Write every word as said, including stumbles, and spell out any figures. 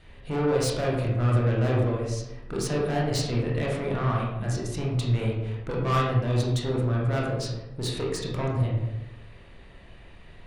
He always spoke in rather a low voice, but so earnestly that every eye, as it seemed to me, but mine and those of two of my brothers, was fixed upon him.